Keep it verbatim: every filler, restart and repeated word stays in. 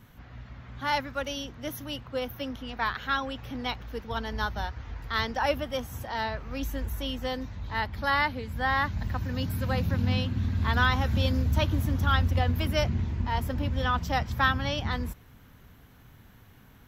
Hi everybody, this week we're thinking about how we connect with one another, and over this uh, recent season uh, Claire, who's there a couple of meters away from me, and I have been taking some time to go and visit uh, some people in our church family, and